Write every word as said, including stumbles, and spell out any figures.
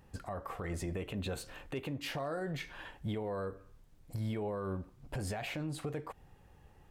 are crazy. They can just, they can charge your, your possessions with a